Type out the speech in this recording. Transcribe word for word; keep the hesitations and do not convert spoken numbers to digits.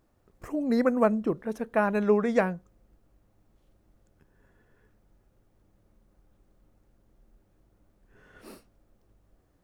พรุ่งนี้มันวันหยุดราชการนั้นรู้หรือยัง